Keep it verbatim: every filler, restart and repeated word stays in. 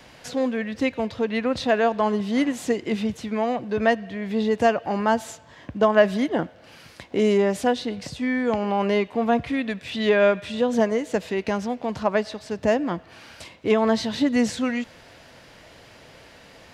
façon de lutter contre l'îlot de chaleur dans les villes, c'est effectivement de mettre du végétal en masse dans la ville. Et ça, chez X T U, on en est convaincu depuis euh, plusieurs années. Ça fait quinze ans qu'on travaille sur ce thème. Et on a cherché des solutions